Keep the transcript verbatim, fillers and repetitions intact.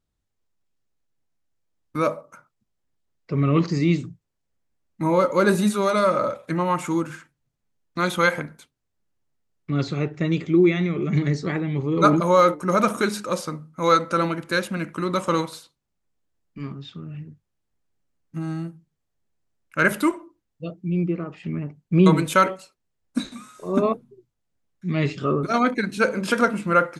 لا. طب ما انا قلت زيزو. ما هو ولا زيزو ولا امام عاشور. نايس واحد. ناقص واحد تاني كلو يعني، ولا ناقص واحد المفروض لا، اقوله؟ هو كلوهاتك خلصت اصلا، هو انت لو ما جبتهاش من الكلو ده خلاص. ناقص واحد. مم. عرفته. لا، مين بيلعب شمال؟ هو بن مين؟ شرقي. اه. ماشي خلاص. لا، ممكن انت شا- انت شكلك مش مركز.